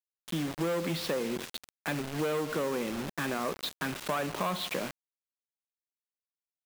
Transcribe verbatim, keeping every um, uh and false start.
he will be saved and will go in and out and find pasture.